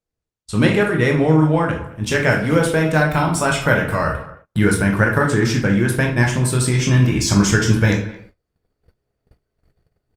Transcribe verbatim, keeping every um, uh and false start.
So make every day more rewarding and check out usbank.com slash credit card. U S Bank credit cards are issued by U S Bank National Association N D. Some restrictions may